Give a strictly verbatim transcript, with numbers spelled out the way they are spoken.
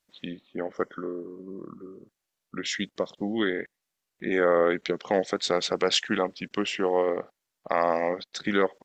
qui, qui en fait le, le, le suit de partout et, et, euh, et puis après en fait ça, ça bascule un petit peu sur euh, un thriller